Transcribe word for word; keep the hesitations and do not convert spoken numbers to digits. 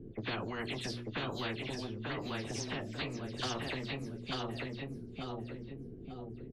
that where it just felt like it was felt like a set things up and up and up and up.